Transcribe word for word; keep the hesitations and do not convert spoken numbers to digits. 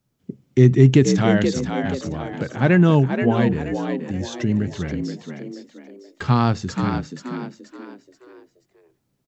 It, it gets tiresome after a while, but I don't know why it is. These streamer threads cause this kind of